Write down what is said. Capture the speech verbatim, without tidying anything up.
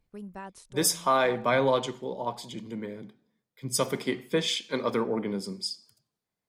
This high biological oxygen demand can suffocate fish and other organisms.